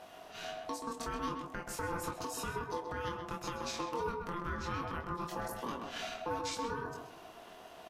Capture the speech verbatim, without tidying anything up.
Продолжай работать в